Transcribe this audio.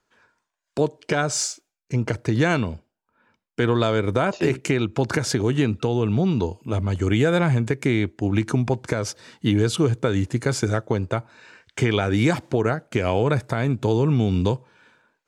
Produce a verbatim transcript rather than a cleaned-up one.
podcast en castellano. Pero la verdad sí. es que el podcast se oye en todo el mundo. La mayoría de la gente que publica un podcast y ve sus estadísticas se da cuenta que la diáspora, que ahora está en todo el mundo,